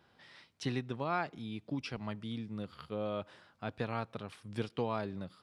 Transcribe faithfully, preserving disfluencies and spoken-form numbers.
Теле два и куча мобильных э, операторов виртуальных